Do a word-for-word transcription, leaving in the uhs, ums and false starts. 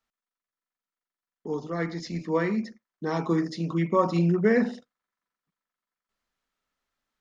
Oedd rhaid i ti ddweud nag oedd ti'n gwybod unrhyw beth?